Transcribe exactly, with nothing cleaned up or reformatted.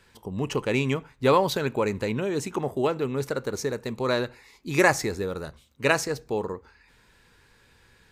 con mucho cariño. Ya vamos en el cuarenta y nueve, así como jugando en nuestra tercera temporada. Y gracias, de verdad. Gracias por